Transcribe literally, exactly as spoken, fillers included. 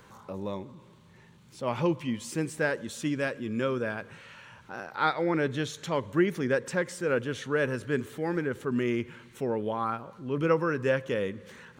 alone. So I hope you sense that, you see that, you know that. I, I want to just talk briefly. That text that I just read has been formative for me for a while, a little bit over a decade.